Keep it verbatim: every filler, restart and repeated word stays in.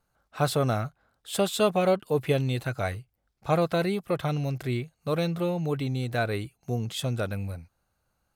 हासनआ स्वच्छ भारत अभियाननि थाखाय भारतारि प्रधान मन्त्री नरेंद्र मोदीनि दारै मुं थिसनजादोंमोन।